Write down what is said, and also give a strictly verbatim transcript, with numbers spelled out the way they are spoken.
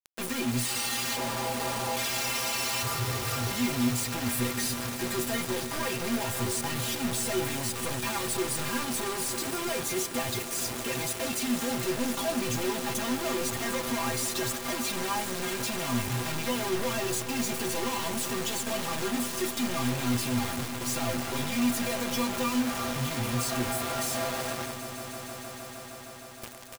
These you need Screwfix because they've got great new offers and huge savings from power tools and hand tools to the latest gadgets. Get this eighteen volt Gibbon combi drill at our lowest ever price, just eighty-nine ninety-nine, and you get our wireless easy fit alarms from just one hundred fifty-nine ninety-nine. So when you need to get the job done, you need Screwfix.